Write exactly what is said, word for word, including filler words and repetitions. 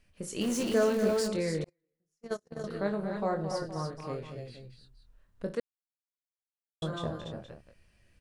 His easygoing exterior conceals an incredible hardness upon occasion, but this is much of it.